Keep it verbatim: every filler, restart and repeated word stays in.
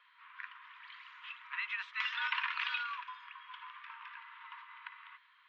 I need you to stand up.